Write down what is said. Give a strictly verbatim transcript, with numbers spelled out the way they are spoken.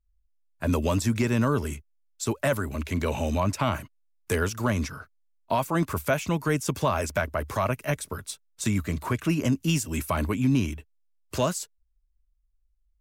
And the ones who get in early so everyone can go home on time. There's Grainger, offering professional-grade supplies backed by product experts so you can quickly and easily find what you need. Plus,